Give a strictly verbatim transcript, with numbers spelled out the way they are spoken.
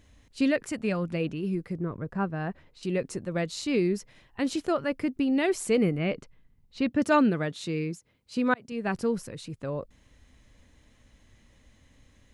She looked at the old lady who could not recover, she looked at the red shoes, and she thought there could be no sin in it. She had put on the red shoes. She might do that also, she thought.